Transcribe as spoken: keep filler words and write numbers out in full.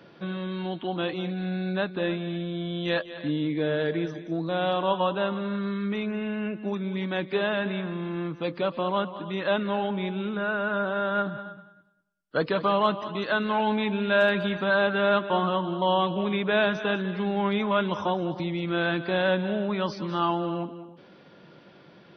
مطمئنة يأتيها رزقها رغدا من كل مكان فكفرت بأنعم الله فكفرت بأنعم الله فأذاقها الله لباس الجوع والخوف بما كانوا يصنعون